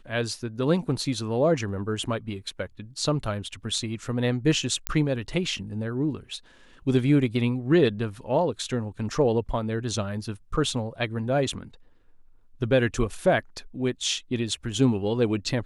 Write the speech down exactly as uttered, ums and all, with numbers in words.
as the delinquencies of the larger members might be expected sometimes to proceed from an ambitious premeditation in their rulers, with a view to getting rid of all external control upon their designs of personal aggrandizement, the better to effect which it is presumable they would temporarily